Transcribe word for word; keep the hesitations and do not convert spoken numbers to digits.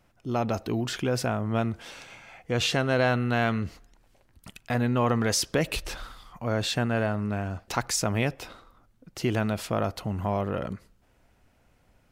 laddat ord skulle jag säga, men jag känner en, en enorm respekt och jag känner en tacksamhet till henne för att hon har